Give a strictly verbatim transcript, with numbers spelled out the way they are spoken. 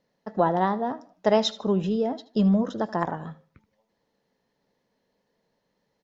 Planta quadrada, tres crugies i murs de càrrega.